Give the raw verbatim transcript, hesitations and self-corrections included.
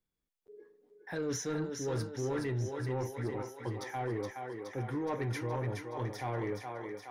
Henderson was born in North York, Ontario, but grew up in Toronto, Ontario.